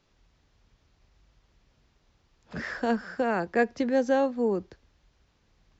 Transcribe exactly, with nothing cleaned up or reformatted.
ха ха как тебя зовут